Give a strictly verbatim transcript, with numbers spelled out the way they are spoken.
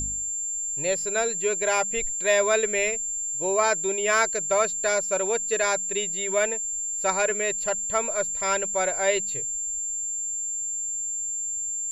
National geographic ट्रैवलमे Goa दुनियाक दस टा सर्वोच्च रात्रिजीवन शहरमे छठम स्थानपर अछि।